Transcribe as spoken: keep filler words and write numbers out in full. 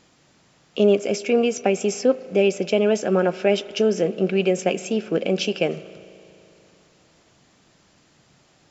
In its extremely spicy soup, there is a generous amount of fresh chosen ingredients like seafood and chicken.